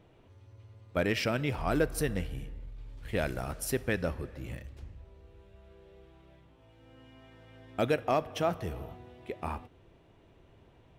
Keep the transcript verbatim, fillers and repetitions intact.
परेशानी हालत से नहीं, ख्यालात से पैदा होती है। अगर आप चाहते हो कि आप